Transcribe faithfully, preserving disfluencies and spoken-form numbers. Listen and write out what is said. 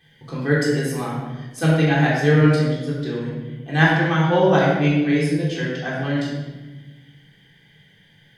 will convert to Islam, something I have zero intentions of doing. And after my whole life being raised in the church, I've learned to